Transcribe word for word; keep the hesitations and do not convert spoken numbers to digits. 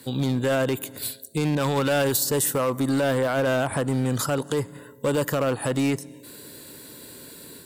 من ذلك إنه لا يستشفع بالله على أحد من خلقه. وذكر الحديث